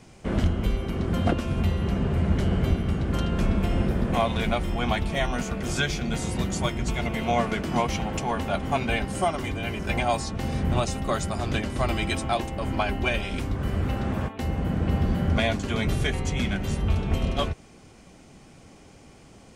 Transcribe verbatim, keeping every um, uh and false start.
Oddly enough, the way my cameras are positioned, this is, looks like it's going to be more of a promotional tour of that Hyundai in front of me than anything else, unless, of course, the Hyundai in front of me gets out of my way. Man's doing fifteen and... Oh.